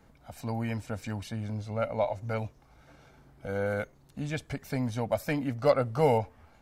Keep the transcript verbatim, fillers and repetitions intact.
I flew with him for a few seasons, learnt a lot off Bill. Uh, you just pick things up. I think you've got to go